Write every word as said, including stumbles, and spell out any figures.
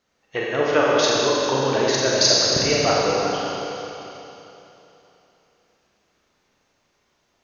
El náufrago observó cómo la isla desaparecía bajo el mar.